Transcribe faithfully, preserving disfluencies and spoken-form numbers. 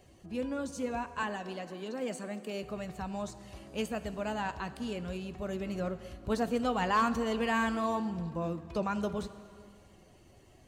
Dios nos lleva a la Vila Joiosa. Ya saben que comenzamos esta temporada aquí en Hoy por Hoy Benidorm, pues haciendo balance del verano, tomando pues